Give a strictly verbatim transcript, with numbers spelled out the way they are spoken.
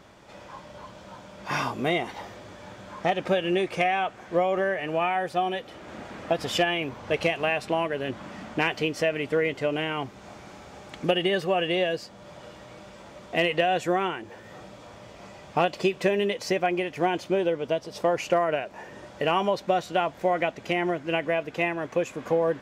Oh man, had to put a new cap, rotor, and wires on it. That's a shame. They can't last longer than nineteen seventy-three until now. But it is what it is, and it does run. I'll have to keep tuning it, see if I can get it to run smoother, but that's its first startup. It almost busted out before I got the camera, then I grabbed the camera and pushed record.